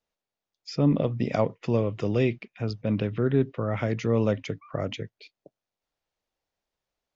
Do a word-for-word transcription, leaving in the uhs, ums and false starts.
Some of the outflow of the lake has been diverted for a hydroelectric project.